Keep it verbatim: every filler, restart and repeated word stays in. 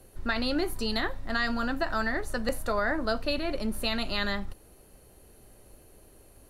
My name is Dina, and I am one of the owners of this store located in Santa Ana.